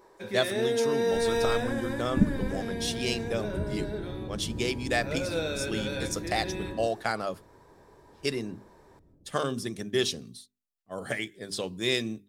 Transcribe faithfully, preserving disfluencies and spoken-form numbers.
Definitely true. Most of the time when you're done with the woman, she ain't done with you. Once she gave you that piece of the sleeve, it's attached with all kind of hidden terms and conditions. All right. And so then